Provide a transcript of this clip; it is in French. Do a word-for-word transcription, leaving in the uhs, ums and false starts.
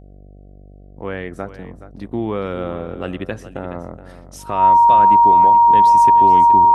Ouais, exactement. Du coup, euh, la liberté, c'est un, ce sera un paradis pour moi, même si c'est pour une courte